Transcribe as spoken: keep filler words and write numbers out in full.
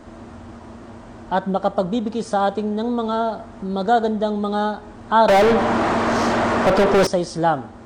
at makapagbibigay sa ating ng mga magagandang mga aral patungkol sa Islam.